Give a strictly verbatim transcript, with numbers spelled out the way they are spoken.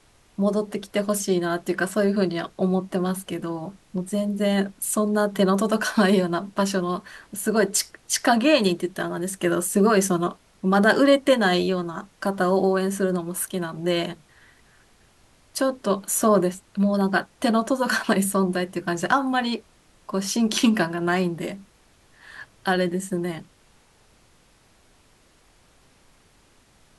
戻ってきてほしいなっていうか、そういうふうには思ってますけど、もう全然そんな手の届かないような場所の、すごいち地下芸人って言ったらなんですけど、すごいその、まだ売れてないような方を応援するのも好きなんで、ちょっとそうです。もうなんか手の届かない存在っていう感じで、あんまりこう親近感がないんで、あれですね。